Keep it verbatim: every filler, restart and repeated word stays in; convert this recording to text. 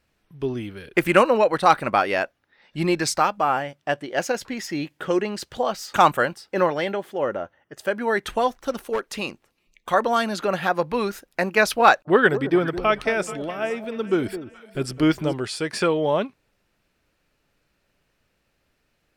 believe it. If you don't know what we're talking about yet, you need to stop by at the S S P C Coatings Plus Conference in Orlando, Florida. It's February twelfth to the fourteenth. Carboline is going to have a booth, and guess what? We're going to be doing the podcast live in the booth. That's booth number six oh one.